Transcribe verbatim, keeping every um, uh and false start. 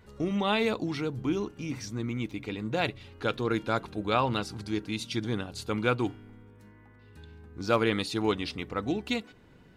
У майя уже был их знаменитый календарь, который так пугал нас в две тысячи двенадцатом году. За время сегодняшней прогулки